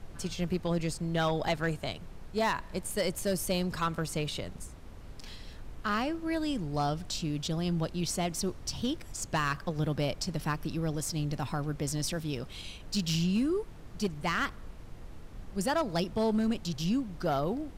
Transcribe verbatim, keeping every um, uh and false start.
teaching to people who just know everything. Yeah, it's it's those same conversations. I really love, too, Jillian, what you said. So take us back a little bit to the fact that you were listening to the Harvard Business Review. Did you, did that, was that a light bulb moment? Did you go